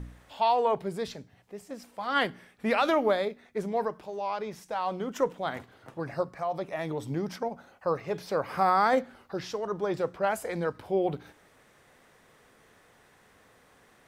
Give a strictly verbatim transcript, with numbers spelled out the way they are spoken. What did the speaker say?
hollow position. This is fine. The other way is more of a Pilates style neutral plank, where her pelvic angle is neutral, her hips are high, her shoulder blades are pressed, and they're pulled